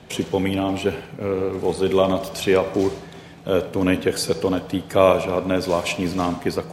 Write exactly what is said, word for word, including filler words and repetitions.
Připomínám, že vozidla nad tři a půl tuny, těch se to netýká, žádné zvláštní známky za